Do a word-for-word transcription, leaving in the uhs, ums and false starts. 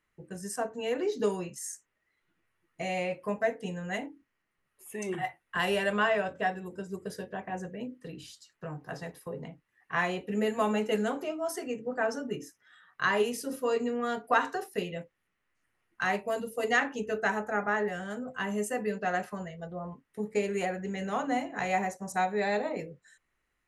Lucas, e só tinha eles dois é, competindo, né? Sim. Aí era maior que a de Lucas. Lucas foi para casa bem triste. Pronto, a gente foi, né? Aí, no primeiro momento, ele não tinha conseguido por causa disso. Aí, isso foi numa quarta-feira. Aí, quando foi na quinta, eu estava trabalhando, aí recebi um telefonema, do, porque ele era de menor, né? Aí, a responsável era eu.